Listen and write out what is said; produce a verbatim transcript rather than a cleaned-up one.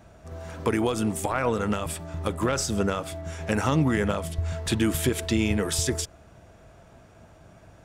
But he wasn't violent enough, aggressive enough, and hungry enough to do fifteen or sixteen.